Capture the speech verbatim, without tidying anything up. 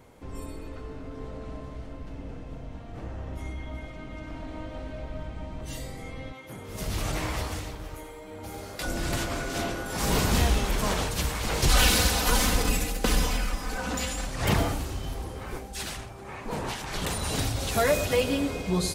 Turret plating will